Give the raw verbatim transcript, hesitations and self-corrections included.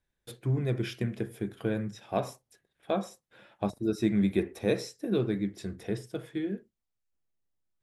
Dass du 'ne bestimmte Frequenz hast fast? Hast du das irgendwie getestet oder gibt's 'n Test dafür?